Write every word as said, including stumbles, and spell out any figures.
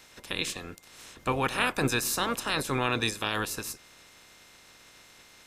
application. But what happens is sometimes when one of these viruses